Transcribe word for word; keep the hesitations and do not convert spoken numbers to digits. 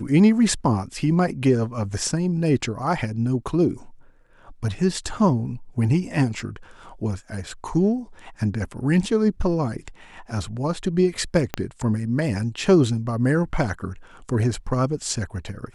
Any response he might give of the same nature I had no clue, but his tone when he answered was as cool and deferentially polite as was to be expected from a man chosen by Mayor Packard for his private secretary.